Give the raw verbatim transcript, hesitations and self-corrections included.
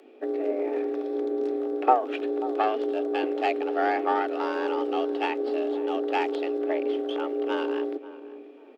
Post. Post has been taking a very hard line on no taxes, no tax increase for some time.